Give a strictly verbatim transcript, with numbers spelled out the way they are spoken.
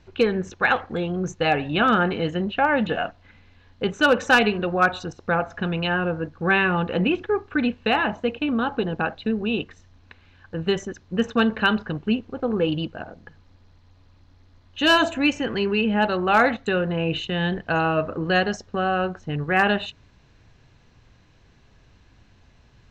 pumpkin sproutlings that Jan is in charge of. It's so exciting to watch the sprouts coming out of the ground, and these grew pretty fast. They came up in about two weeks. This is this one comes complete with a ladybug. Just recently we had a large donation of lettuce plugs and radish